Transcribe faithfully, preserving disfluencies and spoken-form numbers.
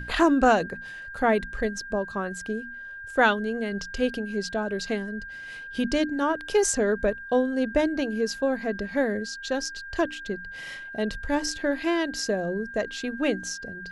"Kambug!" cried Prince Bolkonsky, frowning and taking his daughter's hand. He did not kiss her, but only bending his forehead to hers, just touched it, and pressed her hand so that she winced and